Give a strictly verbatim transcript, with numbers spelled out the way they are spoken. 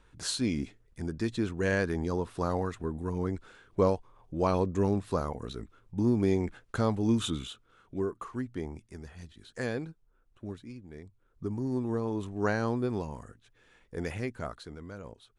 See, in the ditches red and yellow flowers were growing, well, wild drone flowers and blooming convoluces were creeping in the hedges. And, towards evening, the moon rose round and large, and the haycocks in the meadows